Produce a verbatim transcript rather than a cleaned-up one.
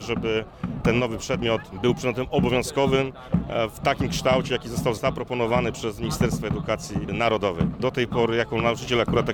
żeby ten nowy przedmiot był przedmiotem obowiązkowym w takim kształcie, jaki został zaproponowany przez Ministerstwo Edukacji Narodowej. Do tej pory jako nauczyciel akurat